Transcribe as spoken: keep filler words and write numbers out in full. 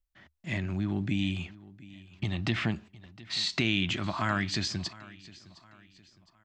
and we will be in a different stage of our existence